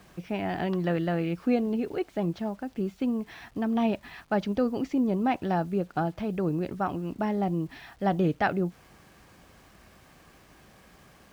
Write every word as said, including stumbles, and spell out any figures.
lời lời khuyên hữu ích dành cho các thí sinh năm nay. Và chúng tôi cũng xin nhấn mạnh là việc thay đổi nguyện vọng ba lần là để tạo điều